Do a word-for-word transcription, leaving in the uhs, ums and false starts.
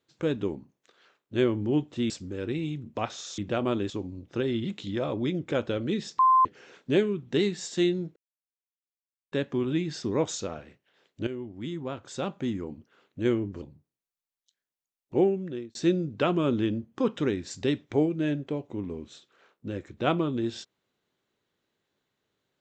pedum. Neo multis meri bassi damalisum treicia vincata mist, neo desin depulis rossae, neo vivax apium, neo bum. Omnes in damalin putres deponent oculos, nec damalis